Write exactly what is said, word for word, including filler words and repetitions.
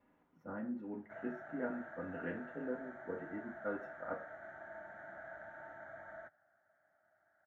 Sein Sohn Christian von Rentelen wurde ebenfalls Pfarrer.